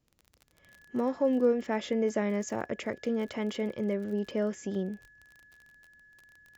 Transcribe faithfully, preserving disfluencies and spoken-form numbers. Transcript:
More homegrown fashion designers are attracting attention in the retail scene.